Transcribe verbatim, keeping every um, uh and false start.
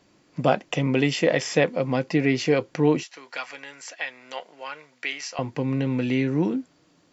But can Malaysia accept a multiracial approach to governance and not one based on permanent Malay rule